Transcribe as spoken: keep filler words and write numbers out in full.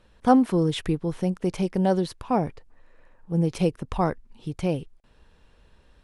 Some foolish people think they take another's part when they take the part he takes.